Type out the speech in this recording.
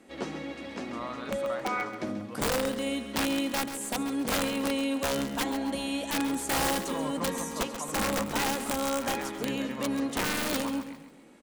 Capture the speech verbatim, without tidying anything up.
Could it be that someday we will find the answer to this jigsaw puzzle that we've been trying